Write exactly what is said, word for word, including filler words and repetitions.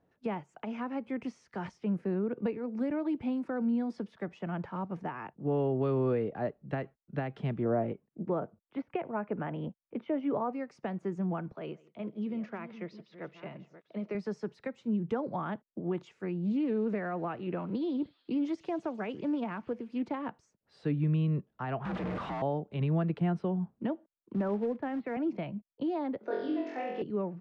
Yes, I have had your disgusting food, but you're literally paying for a meal subscription on top of that. Whoa, wait, wait, wait. I, that, that can't be right. Look, just get Rocket Money. It shows you all of your expenses in one place and even tracks your subscriptions. And if there's a subscription you don't want, which for you, there are a lot you don't need, you can just cancel right in the app with a few taps. So you mean I don't have to call anyone to cancel? Nope. No hold times or anything. And they'll even try to get you a